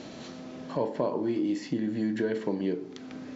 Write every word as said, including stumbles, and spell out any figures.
How Far away IS Hillview Drive from here